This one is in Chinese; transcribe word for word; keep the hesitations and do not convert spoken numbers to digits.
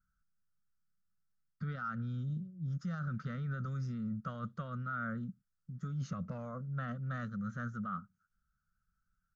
对呀，你一件很便宜的东西到到那儿就一小包儿卖卖可能三四磅。